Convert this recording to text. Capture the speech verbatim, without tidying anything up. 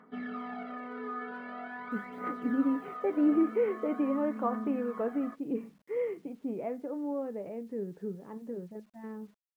Thế thì thế thì hơi khó tìm, có gì chị chị chỉ em chỗ mua để em thử thử ăn thử xem sao.